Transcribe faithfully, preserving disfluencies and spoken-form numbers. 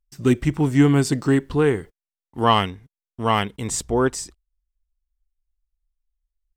Like, people view him as a great player. Ron, Ron, in sports,